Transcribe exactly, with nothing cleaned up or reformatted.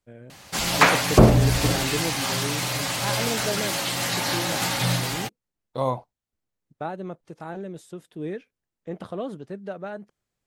آه، عارف الفكرة اللي بتبقى عندنا بيبقى ايه عامل زي ماك سوفت وير ماك، فاهمني؟ اه. بعد ما بتتعلم السوفت وير انت خلاص بتبدأ بقى انت